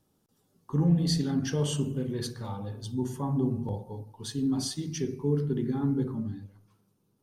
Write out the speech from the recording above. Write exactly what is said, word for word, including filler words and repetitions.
Cruni si lanciò su per le scale, sbuffando un poco, così massiccio e corto di gambe com'era.